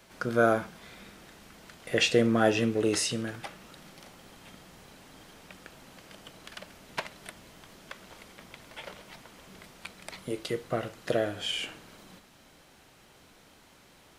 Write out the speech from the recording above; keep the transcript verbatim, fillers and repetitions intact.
que dá esta imagem belíssima. E aqui a parte de trás